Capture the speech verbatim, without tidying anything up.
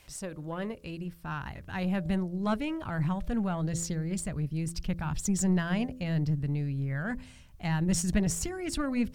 Episode one eighty-five. I have been loving our health and wellness series that we've used to kick off season nine and the new year. And this has been a series where we've